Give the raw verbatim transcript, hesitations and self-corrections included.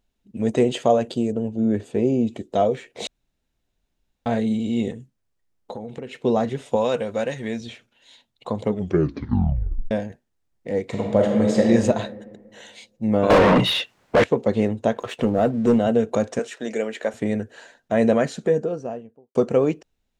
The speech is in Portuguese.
Muita gente fala que não viu o efeito e tal. Aí compra, tipo, lá de fora, várias vezes. Compra algum petro. É, é que não pode comercializar. Mas, mas, pô, pra quem não tá acostumado, do nada, quatrocentos miligramas de cafeína. Ainda mais super dosagem. Pô, foi pra oito.